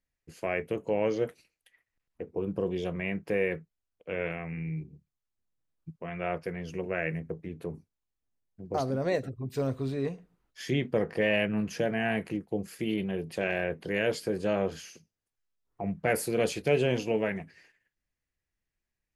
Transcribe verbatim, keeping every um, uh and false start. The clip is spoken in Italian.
fai le tue cose e poi improvvisamente ehm, puoi andartene in Slovenia, capito? Ah, Abbastanza. veramente funziona così? Sì, perché non c'è neanche il confine, cioè Trieste è già s- a un pezzo della città è già in Slovenia.